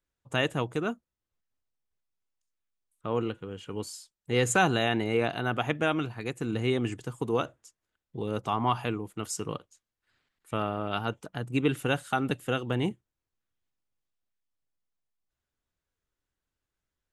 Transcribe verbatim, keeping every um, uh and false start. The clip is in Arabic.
بتاعتها وكده. هقول لك يا باشا، بص هي سهلة يعني. هي انا بحب اعمل الحاجات اللي هي مش بتاخد وقت وطعمها حلو في نفس الوقت. فهت هتجيب الفراخ، عندك فراخ بانيه؟